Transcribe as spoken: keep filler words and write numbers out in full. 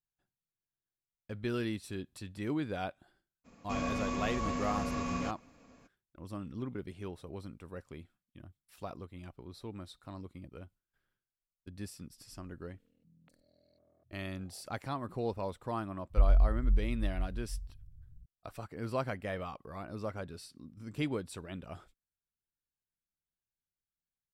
ability to, to deal with that, I, as I laid in the grass looking up, it was on a little bit of a hill, so it wasn't directly, you know, flat looking up. It was almost kind of looking at the the distance to some degree. And I can't recall if I was crying or not, but I, I remember being there and I just, I fucking, it was like I gave up, right? It was like I just, the keyword surrender.